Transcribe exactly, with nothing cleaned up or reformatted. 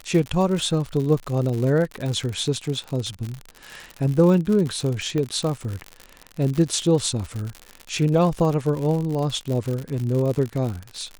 She had taught herself to look on Alaric as her sister's husband, and though in doing so she had suffered, and did still suffer, she now thought of her own lost lover in no other guise.